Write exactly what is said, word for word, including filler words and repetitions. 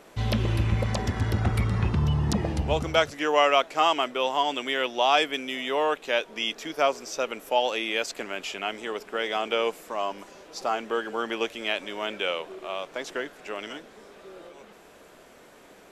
Welcome back to Gear Wire dot com. I'm Bill Holland, and we are live in New York at the two thousand seven Fall A E S Convention. I'm here with Greg Ondo from Steinberg, and we're going to be looking at Nuendo. Uh, thanks, Greg, for joining me.